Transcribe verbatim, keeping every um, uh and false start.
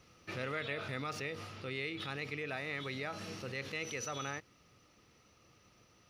Favourite है, famous है, तो यही खाने के लिए लाए हैं भैया। तो देखते हैं कैसा बना है।